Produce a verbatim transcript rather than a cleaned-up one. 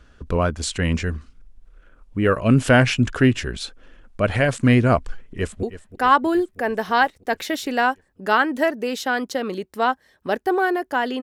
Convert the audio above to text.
replied the stranger. We are unfashioned creatures, but half made up. If, if Kabul, Kandahar, Takshashila, Gandhar देशांच मिलित्वा वर्तमानकालीन